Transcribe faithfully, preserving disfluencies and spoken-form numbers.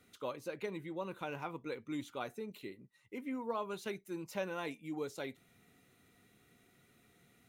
Scott, is that again, if you want to kind of have a bit of blue sky thinking, if you rather say than ten and eight, you were say